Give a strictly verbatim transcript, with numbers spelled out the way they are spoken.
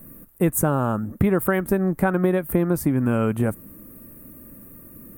It's um Peter Frampton kind of made it famous, even though Jeff